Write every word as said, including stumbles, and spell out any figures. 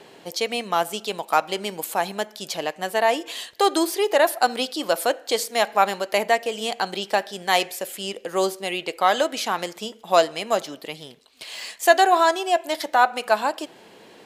ढांचे में माजी के मुकाबले में मुफाहिमत की झलक नजर आई, तो दूसरी तरफ अमरीकी वफद जिसमें अक़वाम मुत्तहिदा के लिए अमरीका की नायब सफ़ीर रोज़मेरी डिकार्लो भी शामिल थीं, हॉल में मौजूद रहीं। सदर रूहानी ने अपने खिताब में कहा कि